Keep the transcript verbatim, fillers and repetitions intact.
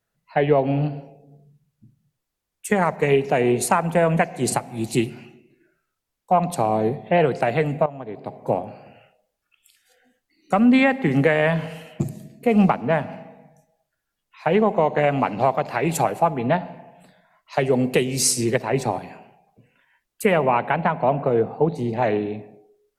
係用出埃及記第三章一至十二節。剛才 L 弟兄幫我哋讀過。咁呢一段嘅經文咧，喺嗰個嘅文學嘅題材方面咧，係用記事嘅題材，即係話簡單講句，好似係